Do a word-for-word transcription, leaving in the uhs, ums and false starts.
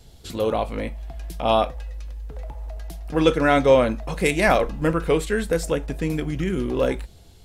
Just load off of me. Uh, we're looking around going, okay, yeah, remember coasters? That's like the thing that we do. Like,